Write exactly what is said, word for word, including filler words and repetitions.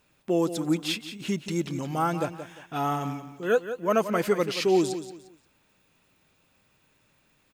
sports, which he did no manga. Um, one of my favorite shows